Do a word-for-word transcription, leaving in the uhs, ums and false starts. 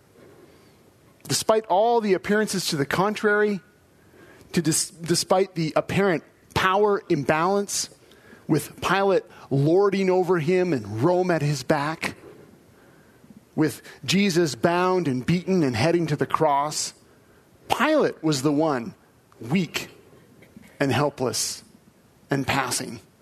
Despite all the appearances to the contrary, to dis- despite the apparent power imbalance, with Pilate lording over him and Rome at his back, with Jesus bound and beaten and heading to the cross, Pilate was the one weak and helpless and passing.